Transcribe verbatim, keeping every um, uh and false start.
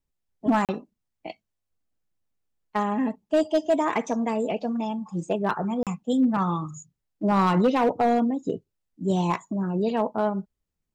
Ngoài à, cái cái cái đó ở trong đây, ở trong Nam thì sẽ gọi nó là cái ngò, ngò với rau ôm á chị. Dạ, ngò với rau ôm.